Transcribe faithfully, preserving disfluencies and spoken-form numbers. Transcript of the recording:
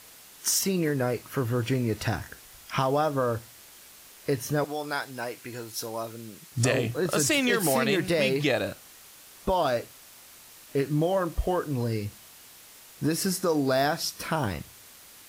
senior night for Virginia Tech. However, it's not well not night because it's eleven day. Oh, it's a, a senior it's morning. Senior day, we get it. But it more importantly, this is the last time